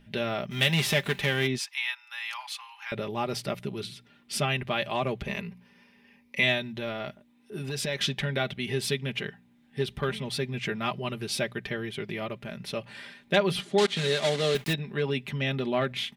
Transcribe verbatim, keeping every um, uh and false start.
uh, many secretaries, and they also had a lot of stuff that was signed by AutoPen. And uh, this actually turned out to be his signature, his personal signature, not one of his secretaries or the AutoPen. So that was fortunate, although it didn't really command a large